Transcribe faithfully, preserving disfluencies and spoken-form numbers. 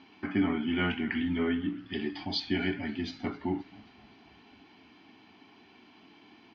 Arrêtée dans le village de Glinoye, elle est transférée à Gestapo.